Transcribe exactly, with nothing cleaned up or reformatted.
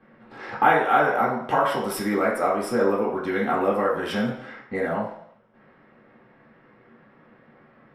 I, I, I'm partial to City Lights. Obviously, I love what we're doing. I love our vision, you know.